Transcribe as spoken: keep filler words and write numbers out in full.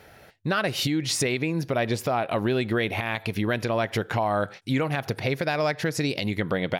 Not a huge savings, but I just thought a really great hack. If you rent an electric car, you don't have to pay for that electricity and you can bring it back